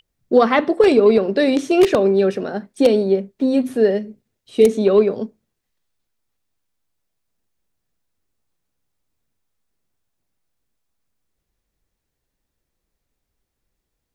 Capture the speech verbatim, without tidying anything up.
我还不会游泳，对于新手你有什么建议？第一次学习游泳。